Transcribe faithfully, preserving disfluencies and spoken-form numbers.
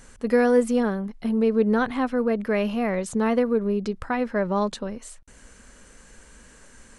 The girl is young, and we would not have her wed gray hairs, neither would we deprive her of all choice.